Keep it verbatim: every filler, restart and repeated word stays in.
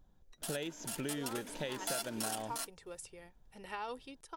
Place blue with K seven now. Talking to us here, and how he talks.